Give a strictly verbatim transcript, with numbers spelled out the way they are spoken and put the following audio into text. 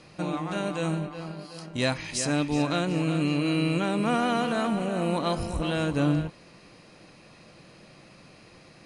يحسب أن ماله أخلده